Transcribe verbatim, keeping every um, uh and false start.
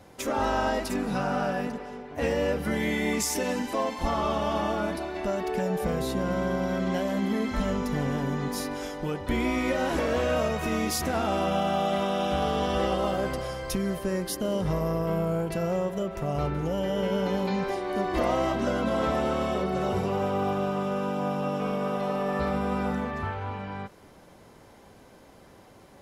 Try to hide every sinful part, but confession and repentance would be a healthy start to fix the heart of the problem, the problem of the heart.